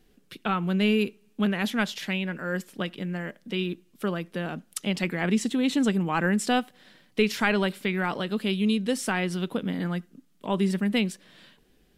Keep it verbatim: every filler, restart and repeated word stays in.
um, when they when the astronauts train on Earth, like in their they for like the anti-gravity situations, like in water and stuff, they try to like figure out like, okay, you need this size of equipment and like all these different things.